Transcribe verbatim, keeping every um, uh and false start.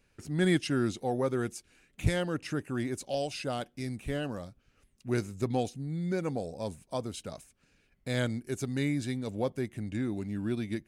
it's miniatures or whether it's camera trickery, it's all shot in camera with the most minimal of other stuff. And it's amazing of what they can do when you really get